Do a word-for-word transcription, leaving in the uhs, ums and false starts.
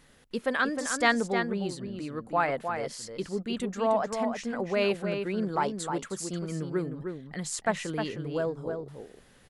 If an understandable, if an understandable reason, reason be required for this, it would be to draw attention away from the green lights which were seen in the room, and especially in the well hole.